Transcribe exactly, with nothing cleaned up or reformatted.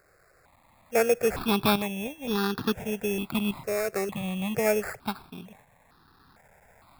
La location permanente, elle a introduit des canisteres dans de nombreuses parcelles.